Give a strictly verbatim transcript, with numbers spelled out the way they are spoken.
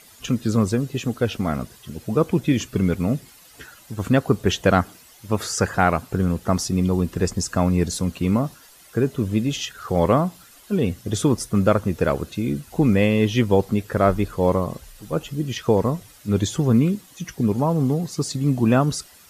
чунат извънземни, ти ще му кажеш майната ти. Но когато отидеш, примерно, в някоя пещера, в Сахара, примерно там са едни много интересни скални рисунки има, където видиш хора, нали, рисуват стандартните работи, коне, животни, крави, хора. Обаче видиш хора, нарисувани всичко нормално, но с един голям